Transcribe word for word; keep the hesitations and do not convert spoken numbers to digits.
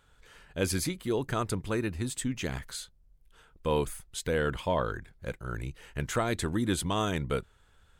as Ezekiel contemplated his two Jacks. Both stared hard at Ernie and tried to read his mind, but